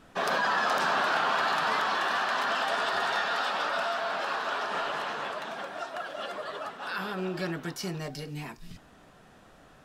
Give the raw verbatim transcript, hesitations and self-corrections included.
I'm gonna pretend that didn't happen.